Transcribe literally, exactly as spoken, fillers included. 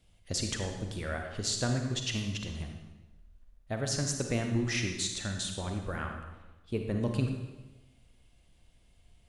As he told Bagheera, his stomach was changed in him. Ever since the bamboo shoots turned swardy brown, he had been looking